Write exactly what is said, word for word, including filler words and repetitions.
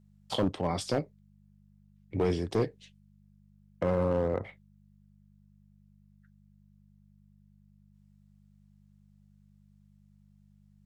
trente pour l'instant. Où elles étaient. Euh...